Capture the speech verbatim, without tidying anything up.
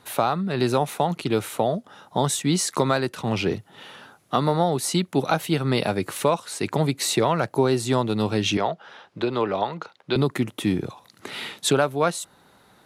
femmes et les enfants qui le font, en Suisse comme à l'étranger. Un moment aussi pour affirmer avec force et conviction la cohésion de nos régions, de nos langues, de nos cultures. Sur la voie